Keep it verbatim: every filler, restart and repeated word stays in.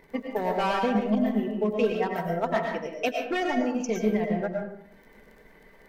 ഇത് പോകാതെ ഇങ്ങനെ റിപ്പോർട്ട് ചെയ്യാൻ പറ്റുന്നത് കാണിക്കുന്നത്. എപ്പോഴും നമ്മൾ ഈ ചെടി നടുമ്പോൾ